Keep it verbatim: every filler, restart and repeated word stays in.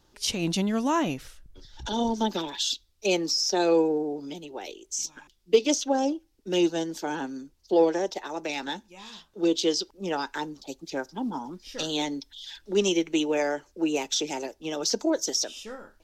change in your life? Oh my gosh. In so many ways. Wow. Biggest way, moving from Florida to Alabama, yeah. which is, you know, I'm taking care of my mom, sure. and we needed to be where we actually had a, you know, a support system. Sure.